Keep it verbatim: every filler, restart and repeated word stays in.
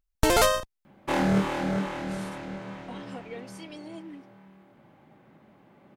열심히 했는데